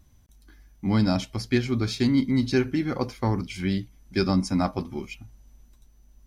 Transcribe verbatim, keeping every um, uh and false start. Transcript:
Młynarz pospieszył do sieni i niecierpliwie otworzył drzwi wiodące na podwórze.